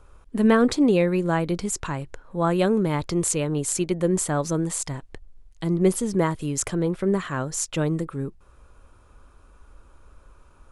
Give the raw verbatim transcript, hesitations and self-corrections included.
The mountaineer relighted his pipe, while young Matt and Sammy seated themselves on the step, and Missus Matthews, coming from the house, joined the group.